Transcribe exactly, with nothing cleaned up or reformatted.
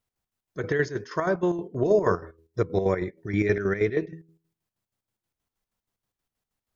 But there's a tribal war, the boy reiterated.